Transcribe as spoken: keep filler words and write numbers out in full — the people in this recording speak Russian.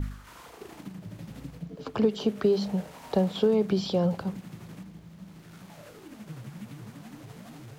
включи песню танцуй обезьянка